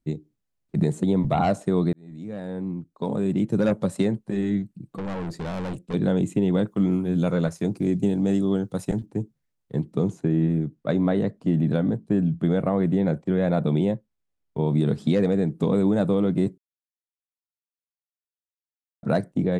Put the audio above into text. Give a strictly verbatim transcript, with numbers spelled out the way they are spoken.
que, que te enseñen base o que te digan cómo deberías tratar a los pacientes, cómo ha evolucionado la historia de la medicina, igual con la relación que tiene el médico con el paciente. Entonces, hay mallas que literalmente el primer ramo que tienen al tiro es anatomía o biología, te meten todo de una, todo lo que es práctica